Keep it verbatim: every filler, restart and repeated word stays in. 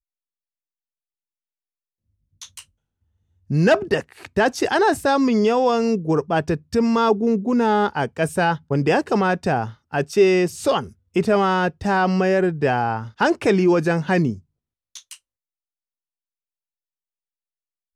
NAFDAC ta ce ana samun yawan gurɓatattun magunguna a ƙasa wanda ya kamata a ce S O N ita ma ta mayar da hankali wajen hani.